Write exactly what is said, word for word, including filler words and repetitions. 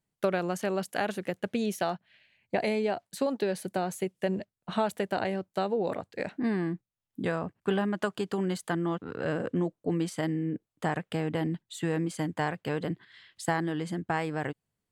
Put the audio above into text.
todella sellaista ärsykettä piisaa. Ja Eija, sun työssä taas sitten haasteita aiheuttaa vuorotyö. Mm, joo, kyllähän mä toki tunnistan nuo, nukkumisen tärkeyden, syömisen tärkeyden, säännöllisen päivärytmin.